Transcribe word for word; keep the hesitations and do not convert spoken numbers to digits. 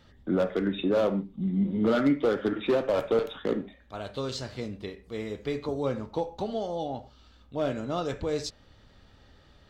la felicidad, un granito de felicidad para toda esa gente. Para toda esa gente. Eh, Peco, bueno, ¿cómo...? Bueno, ¿no? Después